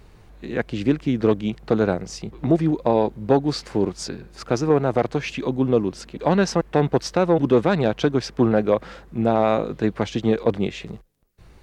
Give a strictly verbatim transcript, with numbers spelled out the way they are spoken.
jakiejś wielkiej drogi tolerancji. Mówił o Bogu Stwórcy, wskazywał na wartości ogólnoludzkie. One są tą podstawą budowania czegoś wspólnego na tej płaszczyźnie odniesień.